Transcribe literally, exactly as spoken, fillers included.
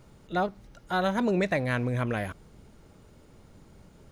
แล้วแล้วถ้ามึงไม่แต่งงานมึงทำอะไรอ่ะ